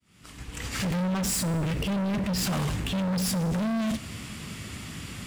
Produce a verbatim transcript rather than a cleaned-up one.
Dá uma sombra. Quem é, pessoal? Quem é uma sombrinha?